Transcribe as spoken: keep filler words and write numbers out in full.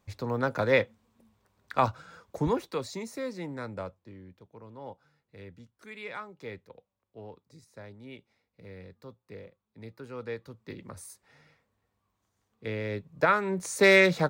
人の中で、あ、この人新成人なんだっていうところの、えー、びっくりアンケートを実際に、えー、取ってネット上で取っています。えー、男性ひゃ